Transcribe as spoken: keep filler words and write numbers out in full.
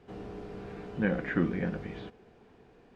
They are truly enemies.